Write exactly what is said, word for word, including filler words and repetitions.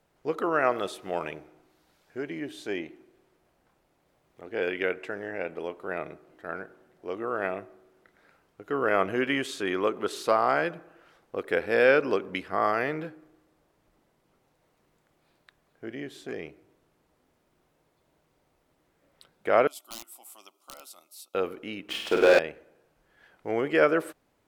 Look around this morning. Who do you see? Okay, you got to turn your head to look around. Turn it. Look around. Look around. Who do you see? Look beside. Look ahead. Look behind. Who do you see? God is grateful for the presence of each today. When we gather